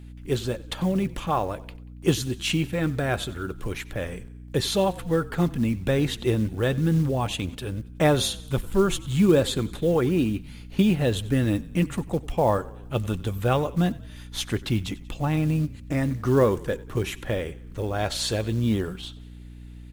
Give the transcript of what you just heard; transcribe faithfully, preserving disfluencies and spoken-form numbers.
is that Tony Pollock is the chief ambassador to Pushpay, a software company based in Redmond, Washington. As the first U S employee, he has been an integral part of the development, strategic planning, and growth at Pushpay the last seven years.